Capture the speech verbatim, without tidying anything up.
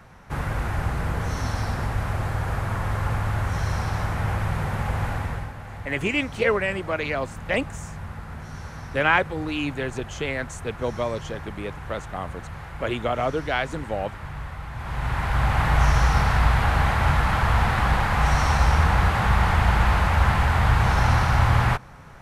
And if he didn't care what anybody else thinks, then I believe there's a chance that Bill Belichick could be at the press conference. But he got other guys involved.